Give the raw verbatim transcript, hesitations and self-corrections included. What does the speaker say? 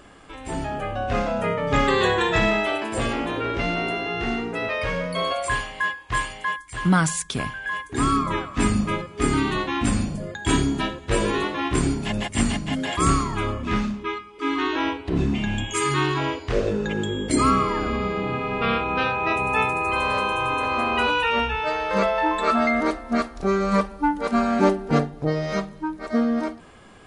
Maschie.